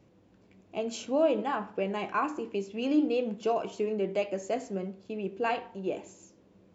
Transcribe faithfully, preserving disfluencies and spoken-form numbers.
and sure enough when I asked if he's really named George during the deck assessment he replied yes